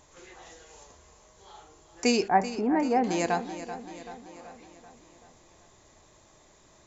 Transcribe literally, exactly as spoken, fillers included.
ты афина я лера